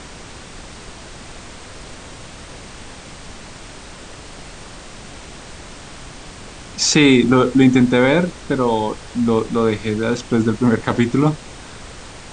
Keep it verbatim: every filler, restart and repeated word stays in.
Sí, lo, lo intenté ver, pero lo, lo dejé ya después del primer capítulo.